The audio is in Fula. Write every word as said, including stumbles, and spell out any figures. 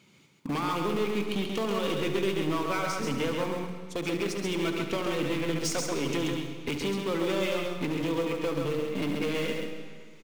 manguneki ki tonno e degré nogas e jeegom so ke gestima ki tonno e degré sappo e joyi e timgol weeyo ina jogori tobde e